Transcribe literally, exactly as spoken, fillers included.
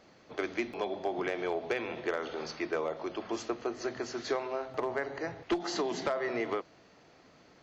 Предвид много по-големия обем граждански дела, които постъпват за касационна проверка, тук са оставени в